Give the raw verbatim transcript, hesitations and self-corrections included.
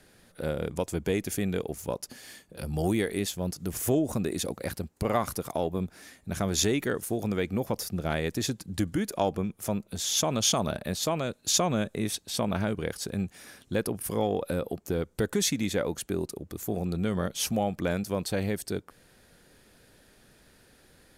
Uh, wat we beter vinden of wat uh, mooier is. Want de volgende is ook echt een prachtig album. En daar gaan we zeker volgende week nog wat van draaien. Het is het debuutalbum van Sanne Sanne. En Sanne Sanne is Sanne Huybrechts. En let op vooral uh, op de percussie die zij ook speelt op het volgende nummer, Swampland. Want zij heeft... Uh,